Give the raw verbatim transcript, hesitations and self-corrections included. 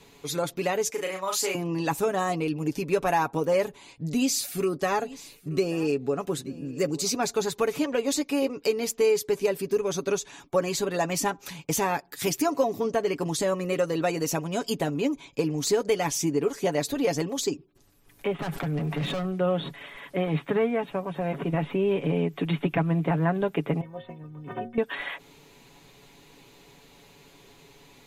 Pues los pilares que tenemos en la zona, en el municipio, para poder disfrutar de, bueno, pues de muchísimas cosas. Por ejemplo, yo sé que en este especial Fitur vosotros ponéis sobre la mesa esa gestión conjunta del Ecomuseo Minero del Valle de Samuñó y también el Museo de la Siderurgia de Asturias, el MUSI. Exactamente, son dos eh, estrellas, vamos a decir así, eh, turísticamente hablando, que tenemos en el municipio.